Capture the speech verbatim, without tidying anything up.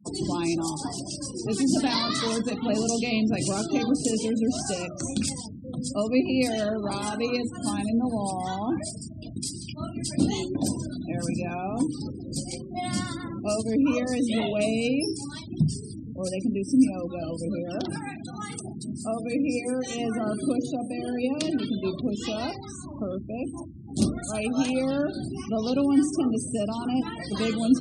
flying off. This is the balance boards. They play little games like rock, paper, scissors, or sticks. Over here, Robbie is climbing the wall. There we go. Over here is the wave. Or they can do some yoga over here. Over here is our push-up area. You can do push-ups. Perfect. Right here, the little ones tend to sit on it. The big ones